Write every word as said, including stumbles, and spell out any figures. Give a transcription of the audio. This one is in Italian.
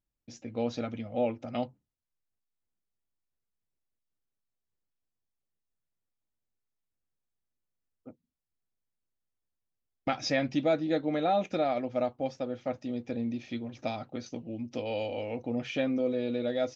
queste cose la prima volta, no? Ma se è antipatica come l'altra, lo farà apposta per farti mettere in difficoltà a questo punto, conoscendo le, le ragazze